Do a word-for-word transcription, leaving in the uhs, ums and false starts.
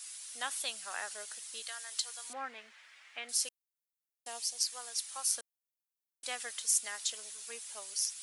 Nothing, however, could be done until the morning, and securing themselves as well as possible, endeavored to snatch a little repose.